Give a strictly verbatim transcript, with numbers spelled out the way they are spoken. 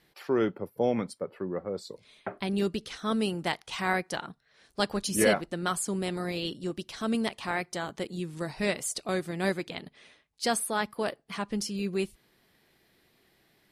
through performance, but through rehearsal. And you're becoming that character. Like what you said yeah. with the muscle memory, you're becoming that character that you've rehearsed over and over again. Just like what happened to you with